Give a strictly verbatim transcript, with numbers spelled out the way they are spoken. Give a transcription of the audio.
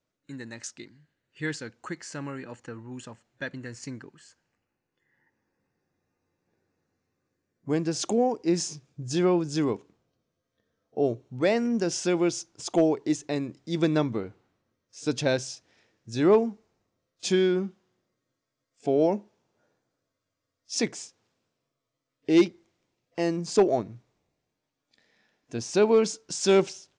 in the next game. Here's a quick summary of the rules of badminton singles. When the score is zero zero, or when the server's score is an even number, such as zero, two, four, six, eight, and so on, the server serves